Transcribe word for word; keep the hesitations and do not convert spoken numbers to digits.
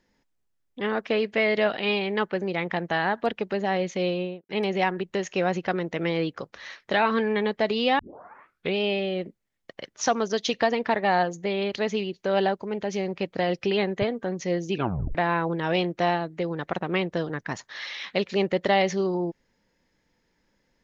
Ah, ok, Pedro, eh, no, pues mira, encantada porque pues a ese, en ese ámbito es que básicamente me dedico. Trabajo en una notaría, eh, somos dos chicas encargadas de recibir toda la documentación que trae el cliente, entonces, digamos, para una venta de un apartamento, de una casa. El cliente trae su